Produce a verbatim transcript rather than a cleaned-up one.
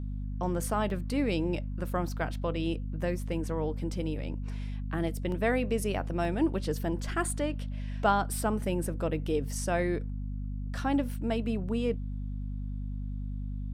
on the side of doing the from scratch body, those things are all continuing. And it's been very busy at the moment, which is fantastic, but some things have got to give. So kind of maybe weird